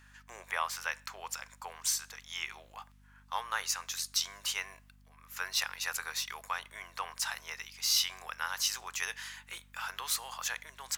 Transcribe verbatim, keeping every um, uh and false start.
目标是在拓展公司的业务啊。好，那以上就是今天我们分享一下这个有关运动产业的一个新闻啊。其实我觉得，哎，很多时候好像运动产